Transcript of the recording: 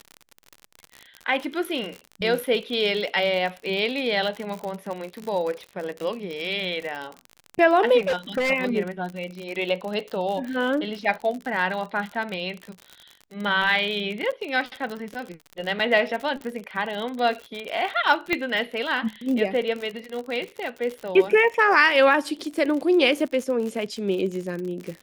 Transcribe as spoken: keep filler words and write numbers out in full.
Aí, tipo assim, eu sei que ele, é, ele e ela tem uma condição muito boa. Tipo, ela é blogueira. Pelo assim, menos. Ela não é blogueira, mas ela ganha dinheiro. Ele é corretor. Uhum. Eles já compraram um apartamento. Mas, e assim, eu acho que cada um tem sua vida, né? Mas aí eu já falando, tipo assim, caramba, que é rápido, né? Sei lá. Yeah. Eu teria medo de não conhecer a pessoa. Isso que eu ia falar, eu acho que você não conhece a pessoa em sete meses, amiga.